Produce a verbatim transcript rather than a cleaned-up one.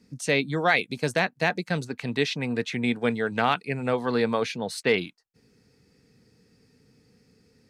I'd say you're right, because that that becomes the conditioning that you need when you're not in an overly emotional state.